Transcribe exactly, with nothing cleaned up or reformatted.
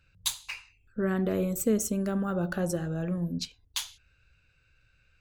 Rwanda y'ensi esingamu abakazi abalungi.